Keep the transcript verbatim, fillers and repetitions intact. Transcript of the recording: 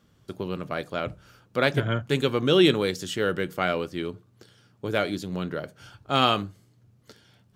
equivalent of iCloud. But I could uh-huh. think of a million ways to share a big file with you without using OneDrive. Um,